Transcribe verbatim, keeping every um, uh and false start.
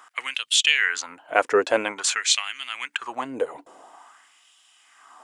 I went upstairs, and after attending to Sir Simon, I went to the window.